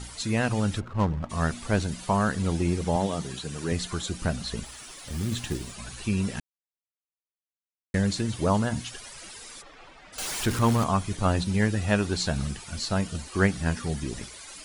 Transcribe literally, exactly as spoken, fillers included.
Seattle and Tacoma are at present far in the lead of all others in the race for supremacy, and these two are keen appearances well matched. Tacoma occupies near the head of the sound a site of great natural beauty.